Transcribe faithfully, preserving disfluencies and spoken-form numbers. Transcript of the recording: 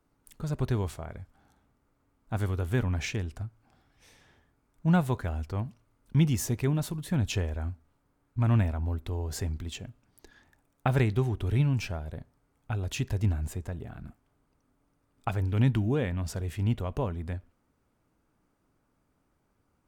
Cosa potevo fare? Avevo davvero una scelta? Un avvocato mi disse che una soluzione c'era, ma non era molto semplice. Avrei dovuto rinunciare alla cittadinanza italiana. Avendone due, non sarei finito apolide.